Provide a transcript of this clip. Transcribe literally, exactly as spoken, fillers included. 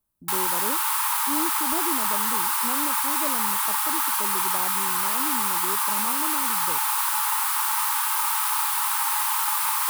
ದೇವರೇ, ಈ ಶುಭ ದಿನದಂದು ನನ್ನ ಕೂದಲನ್ನು ಕತ್ತರಿಸಿಕೊಳ್ಳುವುದಾಗಿ ನಾನು ನಿನಗೆ ಪ್ರಮಾಣ ಮಾಡಿದ್ದೆ.